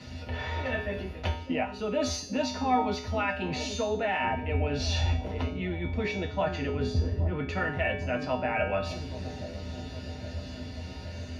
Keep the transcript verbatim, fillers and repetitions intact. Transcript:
Yeah, so this this car was clacking so bad, it was, you, you push in the clutch and it was, it would turn heads, that's how bad it was.